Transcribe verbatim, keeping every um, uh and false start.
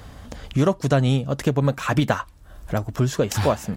유럽 구단이 어떻게 보면 갑이다라고 볼 수가 있을 것 같습니다.